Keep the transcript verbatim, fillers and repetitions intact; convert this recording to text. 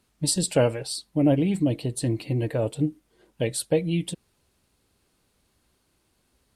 Missus Travis, when I leave my kids in kindergarten, I expect you to